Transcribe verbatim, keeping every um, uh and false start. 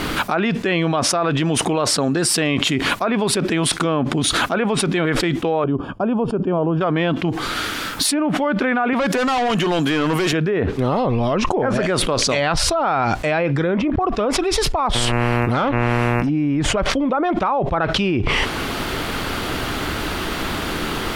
Ali tem uma sala de musculação decente, ali você tem os campos, ali você tem o refeitório, ali você tem o alojamento. Se não for treinar ali, vai treinar onde, Londrina? No V G D? Não, lógico. Essa é, que é a situação. Essa é a grande importância desse espaço, né? E isso é fundamental para que